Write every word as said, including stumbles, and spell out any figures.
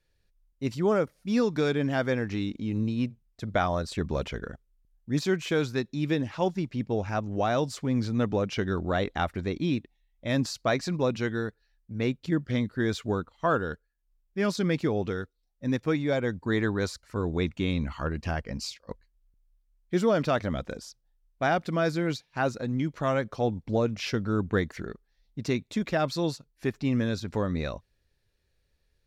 If you want to feel good and have energy, you need to balance your blood sugar. Research shows that even healthy people have wild swings in their blood sugar right after they eat, and spikes in blood sugar make your pancreas work harder. They also make you older, and they put you at a greater risk for weight gain, heart attack, and stroke. Here's why I'm talking about this. Bioptimizers has a new product called Blood Sugar Breakthrough. You take two capsules fifteen minutes before a meal.